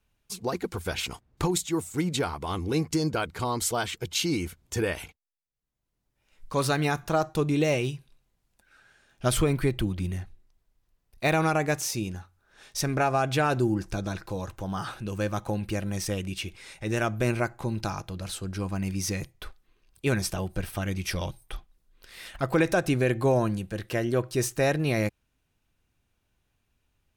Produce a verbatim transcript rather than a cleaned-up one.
like a professional. Post your free job on linkedin dot com slash achieve today. Cosa mi ha attratto di lei? La sua inquietudine. Era una ragazzina. Sembrava già adulta dal corpo, ma doveva compierne sedici ed era ben raccontato dal suo giovane visetto. Io ne stavo per fare diciotto. A quell'età ti vergogni perché agli occhi esterni hai